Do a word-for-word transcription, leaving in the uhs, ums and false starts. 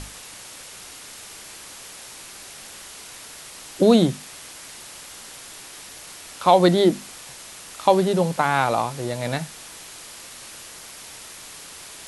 อุ้ยเข้าไปที่เข้าไปที่ดวงตาเหรอหรือยังไงนะ